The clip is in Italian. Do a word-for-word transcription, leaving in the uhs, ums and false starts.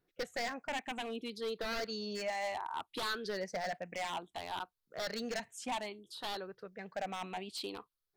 che stai ancora a casa con i tuoi genitori eh, a piangere se hai la febbre alta e a, a ringraziare il cielo che tu abbia ancora mamma vicino.